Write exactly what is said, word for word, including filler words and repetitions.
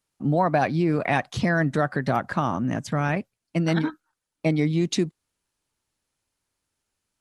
more about you at Karen Drucker dot com. That's right. And then, uh-huh. and your YouTube